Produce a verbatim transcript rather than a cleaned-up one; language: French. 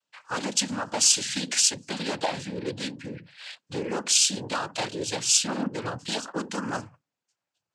Relativement pacifique, cette période a vu le début de l'occidentalisation de l'Empire ottoman.